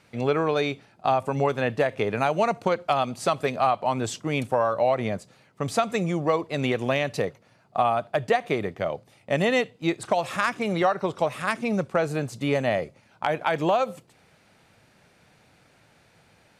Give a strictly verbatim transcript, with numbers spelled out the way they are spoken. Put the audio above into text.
literally uh, for more than a decade. And I want to put um, something up on the screen for our audience from something you wrote in The Atlantic uh, a decade ago. And in it, it's called Hacking, the article is called Hacking the President's D N A. I'd, I'd love